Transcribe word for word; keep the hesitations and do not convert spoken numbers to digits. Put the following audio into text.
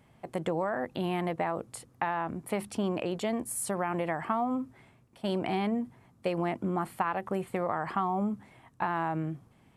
at the door, and about um, fifteen agents surrounded our home, came in. They went methodically through our home. Um,